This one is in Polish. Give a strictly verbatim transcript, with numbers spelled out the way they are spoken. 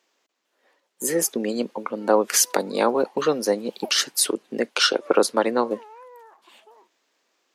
"Ze zdumieniem oglądały wspaniałe urządzenie i przecudny krzew rozmarynowy."